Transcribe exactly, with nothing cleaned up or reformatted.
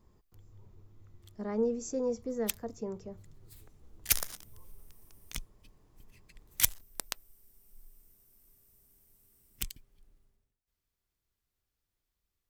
ранний весенний пейзаж картинки.